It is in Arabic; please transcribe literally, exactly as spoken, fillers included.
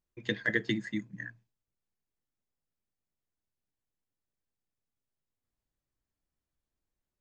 يمكن حاجة تيجي فيهم يعني.